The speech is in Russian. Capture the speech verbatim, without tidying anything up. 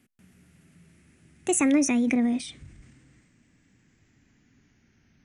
Ты со мной заигрываешь.